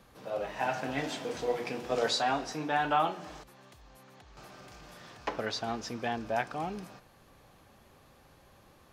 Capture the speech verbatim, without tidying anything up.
About a half an inch before we can put our silencing band on. Put our silencing band back on.